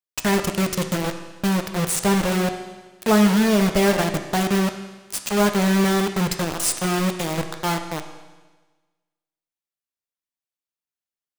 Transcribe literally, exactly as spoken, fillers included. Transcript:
tried to get to them, faint and stumbling, flung high and bare by the fighting, struggling on until a strong hand caught him.